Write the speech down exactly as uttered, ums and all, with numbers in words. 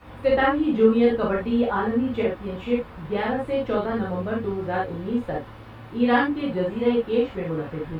सिताही junior kabaddi आलमी championship ग्यारह से चौदह नवंबर दो हज़ार उन्नीस तक ईरान के जजीरा केश में मुनक़िद हुई।